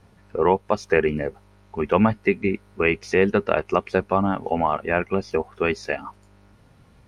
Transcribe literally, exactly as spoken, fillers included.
Euroopast erinev, kuid ometigi võiks eeldada, et lapsevanem oma järglasi ohtu ei sea.